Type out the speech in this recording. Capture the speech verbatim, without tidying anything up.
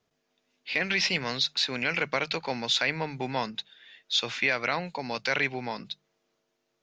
Henry Simmons se unió al reparto como Simon Beaumont, Sophia Brown como Terry Beaumont.